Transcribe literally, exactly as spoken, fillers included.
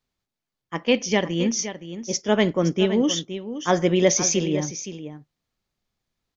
Aquests jardins es troben contigus als de Vila Cecília.